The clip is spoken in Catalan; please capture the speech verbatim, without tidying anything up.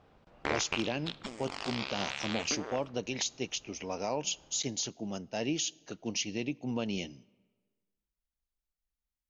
L'aspirant pot comptar amb el suport d'aquells textos legals sense comentaris que consideri convenient.